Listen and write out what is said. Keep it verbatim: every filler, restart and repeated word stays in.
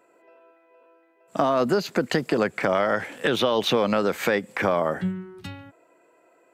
Uh, this particular car is also another fake car.